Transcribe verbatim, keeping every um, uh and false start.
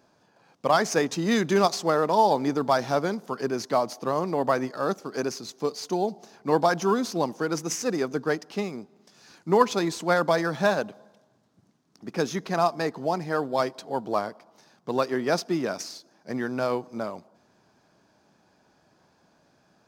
But I say to you, do not swear at all, neither by heaven, for it is God's throne, nor by the earth, for it is his footstool, nor by Jerusalem, for it is the city of the great king. Nor shall you swear by your head, because you cannot make one hair white or black, but let your yes be yes, and your no, no.